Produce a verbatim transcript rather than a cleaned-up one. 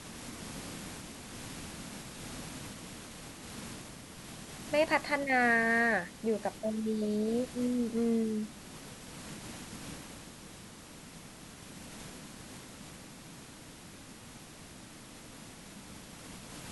ไม่พัฒนา อยู่กับตรงนี้ อืม ๆ